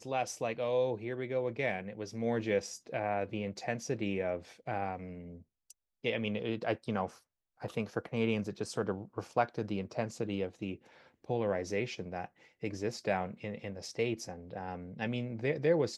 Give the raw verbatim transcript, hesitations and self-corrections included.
less like, oh, here we go again. It was more just uh, the intensity of, um, I mean, it, I, you know, I think for Canadians, it just sort of reflected the intensity of the polarization that exists down in, in the States. And um, I mean, there, there was